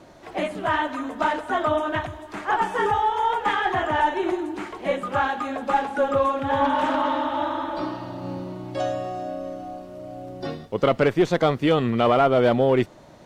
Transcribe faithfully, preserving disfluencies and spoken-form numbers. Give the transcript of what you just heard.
És Ràdio Barcelona, a Barcelona la ràdio, és Ràdio Barcelona. Otra preciosa canción, una balada de amor y